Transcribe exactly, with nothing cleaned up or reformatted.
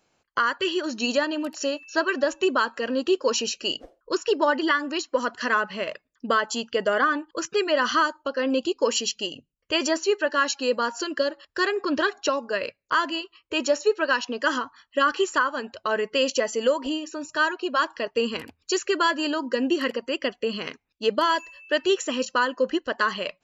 आते ही उस जीजा ने मुझसे जबरदस्ती बात करने की कोशिश की। उसकी बॉडी लैंग्वेज बहुत खराब है। बातचीत के दौरान उसने मेरा हाथ पकड़ने की कोशिश की। तेजस्वी प्रकाश की ये बात सुनकर करण कुंद्रा चौंक गए। आगे तेजस्वी प्रकाश ने कहा, राखी सावंत और रितेश जैसे लोग ही संस्कारों की बात करते हैं, जिसके बाद ये लोग गंदी हरकतें करते हैं। ये बात प्रतीक सहजपाल को भी पता है।